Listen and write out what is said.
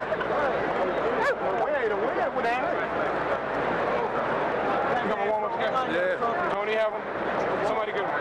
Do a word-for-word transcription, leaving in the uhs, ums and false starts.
We ain't a win with that. You got a warm-up sketch? Yeah. Tony have them? Somebody good.